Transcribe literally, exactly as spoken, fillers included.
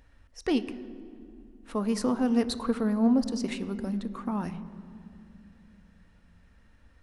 Speak, for he saw her lips quivering almost as if she were going to cry.